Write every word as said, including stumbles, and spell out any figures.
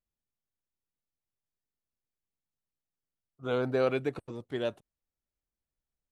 Revendedores de cosas piratas.